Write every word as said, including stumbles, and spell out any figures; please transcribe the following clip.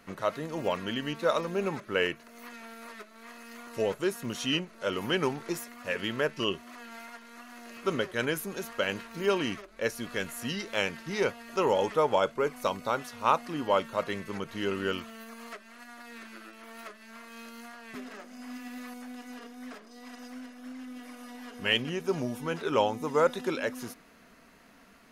and cutting a one millimeter aluminum plate. For this machine, aluminum is heavy metal. The mechanism is bent clearly, as you can see and hear. The rotor vibrates sometimes hardly while cutting the material. Mainly the movement along the vertical axis